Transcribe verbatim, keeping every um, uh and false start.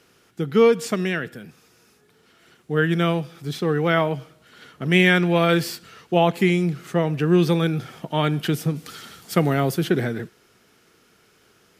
The Good Samaritan, where you know the story well. A man was walking from Jerusalem on to some, somewhere else. I should have had it.